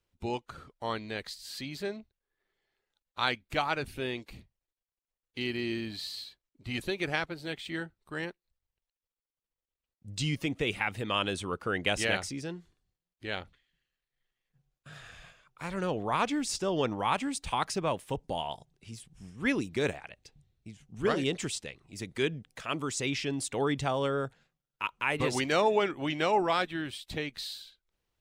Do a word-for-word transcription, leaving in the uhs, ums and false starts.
book on next season, I got to think it is – do you think it happens next year, Grant? Do you think they have him on as a recurring guest yeah. next season? Yeah. I don't know. Rodgers still, when Rodgers talks about football, he's really good at it. He's really right. interesting. He's a good conversation storyteller. I, I just, but we know when we know Rodgers takes